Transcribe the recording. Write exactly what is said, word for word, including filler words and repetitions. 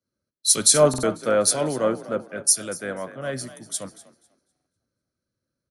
Sotsiaaltöötaja Salura ütleb, et selle teema kõneisikuks on